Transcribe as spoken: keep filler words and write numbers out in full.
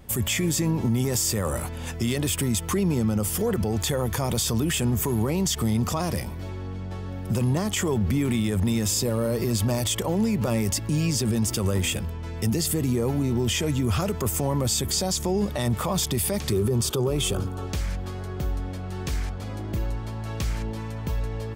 for choosing Niacera, the industry's premium and affordable terracotta solution for rain screen cladding. The natural beauty of Niacera is matched only by its ease of installation. In this video, we will show you how to perform a successful and cost-effective installation.